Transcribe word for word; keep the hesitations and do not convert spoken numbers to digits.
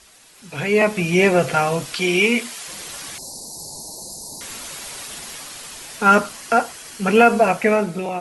भाई आप ये बताओ कि आप अ, मतलब आपके पास दो